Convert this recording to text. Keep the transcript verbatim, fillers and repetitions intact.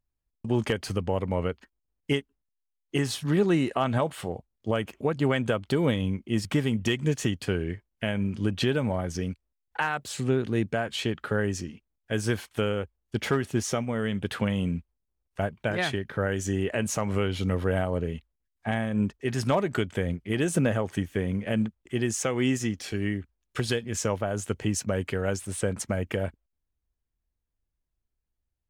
we'll get to the bottom of it. It is really unhelpful. Like what you end up doing is giving dignity to and legitimizing absolutely batshit crazy, as if the the truth is somewhere in between that batshit yeah. crazy and some version of reality. And it is not a good thing. It isn't a healthy thing. And it is so easy to present yourself as the peacemaker, as the sense maker.